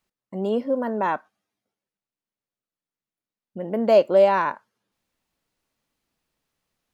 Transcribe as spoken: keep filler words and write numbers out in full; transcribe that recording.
อันนี้คือมันแบบ เหมือนเป็นเด็กเลยอะ